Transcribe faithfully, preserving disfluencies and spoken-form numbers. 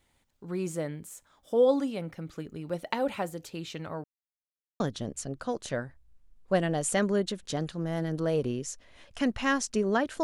reasons, wholly and completely, without hesitation or intelligence and culture, when an assemblage of gentlemen and ladies can pass delightful